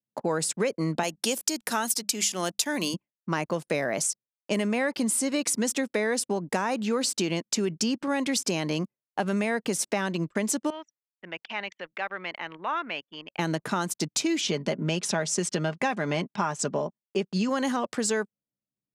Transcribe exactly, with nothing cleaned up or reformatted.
course written by gifted constitutional attorney Michael Farris. In American Civics, Mister Farris will guide your student to a deeper understanding of America's founding principles, the mechanics of government and lawmaking, and the Constitution that makes our system of government possible. If you want to help preserve